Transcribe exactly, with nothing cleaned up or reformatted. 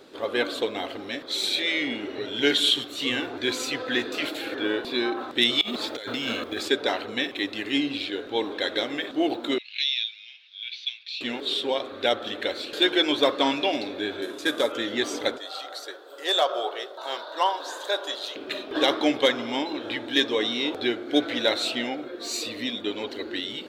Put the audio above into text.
À travers son armée, sur le soutien de supplétifs de ce pays, c'est-à-dire de cette armée que dirige Paul Kagame, pour que réellement les sanctions soient d'application. Ce que nous attendons de cet atelier stratégique, c'est élaborer un plan stratégique d'accompagnement du plaidoyer de population civile de notre pays.